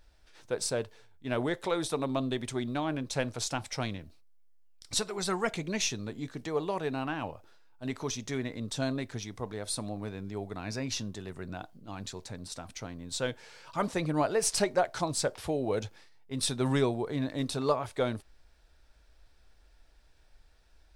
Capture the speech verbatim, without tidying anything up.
that said, you know, we're closed on a Monday between nine and ten for staff training. So there was a recognition that you could do a lot in an hour. And of course, you're doing it internally because you probably have someone within the organisation delivering that nine till ten staff training. So I'm thinking, right, let's take that concept forward into the real, in, into life going forward.